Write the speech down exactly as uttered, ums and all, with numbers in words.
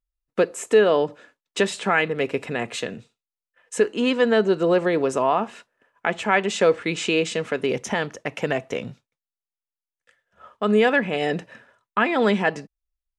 but still just trying to make a connection. So even though the delivery was off, I tried to show appreciation for the attempt at connecting. On the other hand, I only had to